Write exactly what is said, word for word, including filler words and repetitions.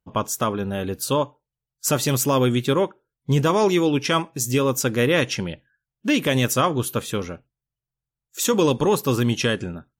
подставленное лицо. Совсем слабый ветерок не давал его лучам сделаться горячими, да и конец августа все же. Все было просто замечательно.